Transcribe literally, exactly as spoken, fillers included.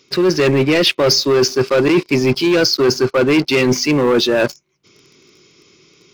طول زندگیش با سوء استفاده فیزیکی یا سوء استفاده جنسی مواجه است.